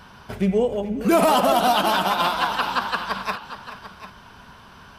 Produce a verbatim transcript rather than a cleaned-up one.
Tapi bohong.